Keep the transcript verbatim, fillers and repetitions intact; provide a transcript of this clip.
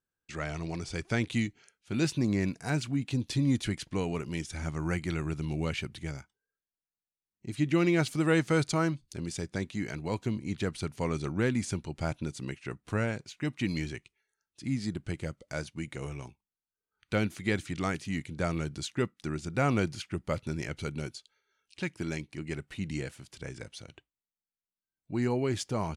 Ray, and I want to say thank you for listening in as we continue to explore what it means to have a regular rhythm of worship together. If you're joining us for the very first time, let me say thank you and welcome. Each episode follows a really simple pattern. It's a mixture of prayer, scripture, and music. It's easy to pick up as we go along. Don't forget, if you'd like to, you can download the script. There is a download the script button in the episode notes. Click the link, you'll get a P D F of today's episode. We always start